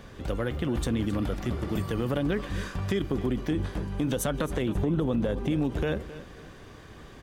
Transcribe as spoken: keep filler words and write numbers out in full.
இந்த வழக்கில் உச்சநீதிமன்ற தீர்ப்பு குறித்த விவரங்கள், தீர்ப்பு குறித்து இந்த சட்டத்தை கொண்டு வந்த திமுக